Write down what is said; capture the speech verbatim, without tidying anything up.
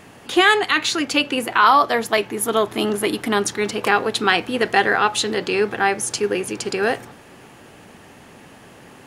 Can actually take these out. There's like these little things that you can unscrew and take out, which might be the better option to do, but I was too lazy to do it.